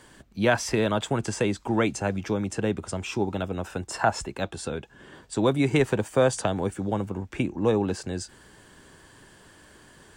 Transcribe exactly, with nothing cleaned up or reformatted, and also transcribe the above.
Yas here, and I just wanted to say it's great to have you join me today because I'm sure we're going to have a fantastic episode. So whether you're here for the first time or if you're one of the repeat loyal listeners,